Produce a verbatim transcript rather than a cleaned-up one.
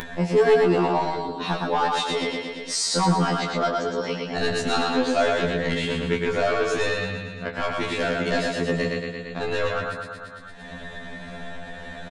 I feel like we all have watched it so much collectively. And it's not nostalgic generation because I was in a coffee shop yesterday and there weren't